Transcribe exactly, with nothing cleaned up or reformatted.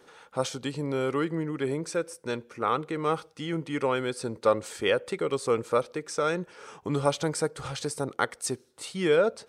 Hast du dich in einer ruhigen Minute hingesetzt, einen Plan gemacht, die und die Räume sind dann fertig oder sollen fertig sein und du hast dann gesagt, du hast es dann akzeptiert